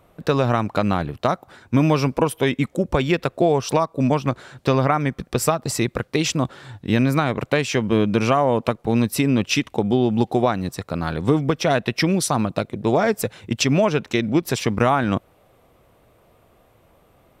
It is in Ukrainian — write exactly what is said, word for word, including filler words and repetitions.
телеграм-каналів, так? Ми можемо просто, і купа є такого шлаку, можна в телеграмі підписатися і практично, я не знаю про те, щоб держава так повноцінно, чітко було блокування цих каналів. Ви вбачаєте, чому саме так відбувається і чи може таке відбутися, щоб реально